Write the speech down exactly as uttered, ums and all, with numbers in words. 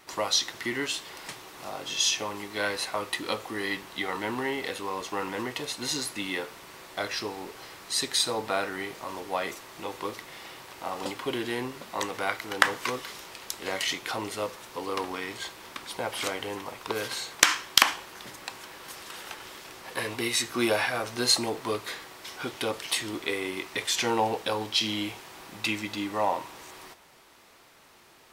Frosty Computers. Uh, just showing you guys how to upgrade your memory as well as run memory tests. This is the uh, actual six cell battery on the white notebook. Uh, when you put it in on the back of the notebook, it actually comes up a little ways, snaps right in like this. And basically I have this notebook hooked up to a external L G D V D ROM.